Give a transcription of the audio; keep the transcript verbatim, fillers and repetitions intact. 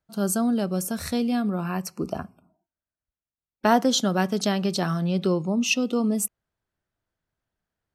تازه اون لباسا خیلی هم راحت بودن. بعدش نوبت جنگ جهانی دوم شد و مثل